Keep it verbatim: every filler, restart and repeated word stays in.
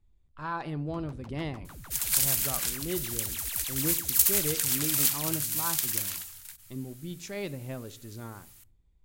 I am one of the gang that have got religion in which to quit it and lead an honest life again, and will betray the hellish design.